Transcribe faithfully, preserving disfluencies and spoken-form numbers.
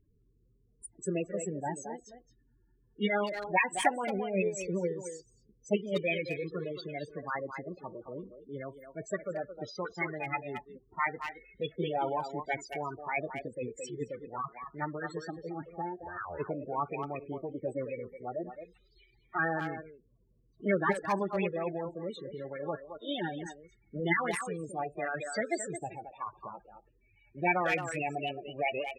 to make this investment, you know, that's someone who is, who is taking advantage of information that is provided to them publicly, you know, except for the, the short time that they had to private, make the uh, Wall Street Bets forum private because they exceeded their block numbers or something like that. They couldn't block any more people because they were getting flooded. Um, you know, that's publicly available information if you know where to look. And now it seems like there are services that have popped up that are examining Reddit